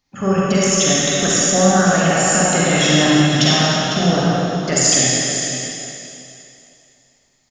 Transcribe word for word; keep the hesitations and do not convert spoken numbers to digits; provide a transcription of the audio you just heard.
Pur district was formerly a subdivision of Jabalpur district.